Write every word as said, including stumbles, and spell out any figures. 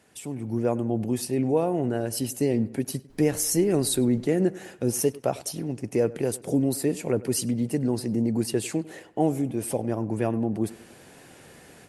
Du gouvernement bruxellois, on a assisté à une petite percée hein, ce week-end. Euh, sept partis ont été appelés à se prononcer sur la possibilité de lancer des négociations en vue de former un gouvernement bruxellois.